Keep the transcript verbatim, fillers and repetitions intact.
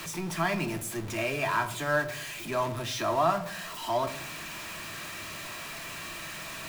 Interesting timing. It's the day after Yom HaShoah. Holocaust.